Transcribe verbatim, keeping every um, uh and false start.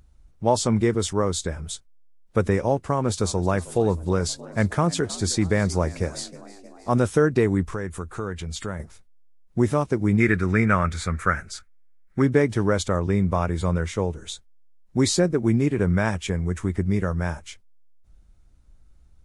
while some gave us rose stems. But they all promised us a life full of bliss, and concerts to see bands like Kiss. On the third day we prayed for courage and strength. We thought that we needed to lean on to some friends. We begged to rest our lean bodies on their shoulders. We said that we needed a match in which we could meet our match.